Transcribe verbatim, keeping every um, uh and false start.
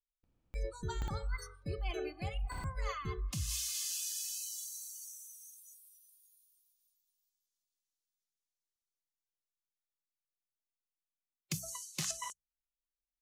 School Hoppers, you better be ready for a ride.